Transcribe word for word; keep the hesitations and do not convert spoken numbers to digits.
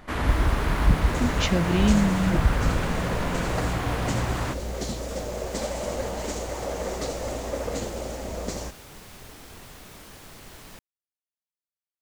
Куча времени.